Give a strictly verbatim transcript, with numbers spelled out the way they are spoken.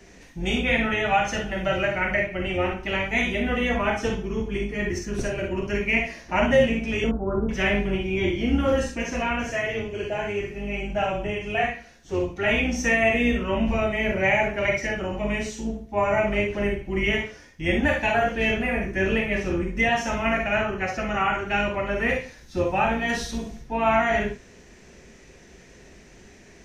நீங்க என்னுடைய வாட்ஸ்அப் நம்பர்ல கான்டாக்ட் பண்ணி வாங்கிக்கலாங்க. என்னுடைய வாட்ஸ்அப் குரூப் லிங்க் டிஸ்கிரிப்ஷன்ல கொடுத்திருக்கேன். அந்த லிங்க்லயும் போய் ஜாயின் பண்ணிக்கங்க. இன்னொரு ஸ்பெஷலான saree உங்களுக்காக இருக்குங்க இந்த அப்டேட்ல. சோ பிளைன் saree ரொம்பவே ரேர் கலெக்ஷன், ரொம்பவே சூப்பரா மேக் பண்ணிக்கூடிய என்ன கலர் பேர்னு எனக்கு தெரியலங்க. சோ வித்தியாசமான கலர் ஒரு கஸ்டமர் ஆர்டருக்காக பண்ணது. சோ பாருங்க சூப்பரா இருக்கு.